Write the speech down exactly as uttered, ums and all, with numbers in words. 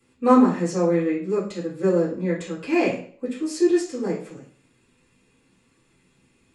Mama has already looked at a villa near Torquay, which will suit us delightfully.